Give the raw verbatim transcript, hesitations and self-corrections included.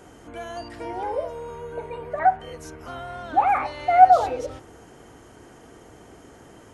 Really? You think so? Yeah, totally.